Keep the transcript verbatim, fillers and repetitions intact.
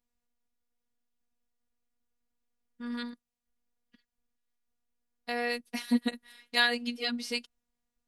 Hı hı. Evet. Yani gidiyor bir şekilde.